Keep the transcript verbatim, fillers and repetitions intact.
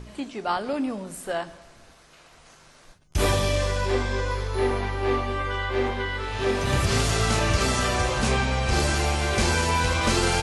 T G Ballo News.